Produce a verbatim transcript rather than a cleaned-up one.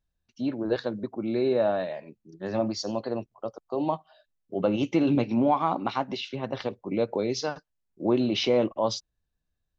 كتير ودخل بيه كليه يعني زي ما بيسموها كده من كليات القمه. وبقيه المجموعه ما حدش فيها دخل كليه كويسه. واللي شال اصلا